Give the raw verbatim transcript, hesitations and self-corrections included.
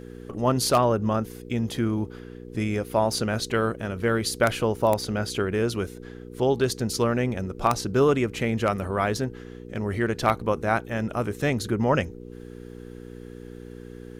One solid month into the fall semester, and a very special fall semester it is, with full distance learning and the possibility of change on the horizon. And we're here to talk about that and other things. Good morning.